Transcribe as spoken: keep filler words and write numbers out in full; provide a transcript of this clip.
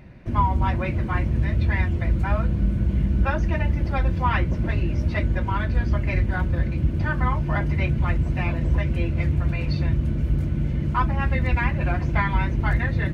Small lightweight devices in transmit mode. Those connected to other flights, please check the monitors located throughout the terminal for up-to-date flight status and gate information. On behalf of United, our Skylines partners,